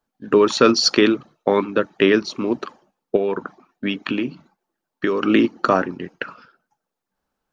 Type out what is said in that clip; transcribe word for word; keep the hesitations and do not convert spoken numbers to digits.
Dorsal scale on the tail smooth or weakly, purely carinate.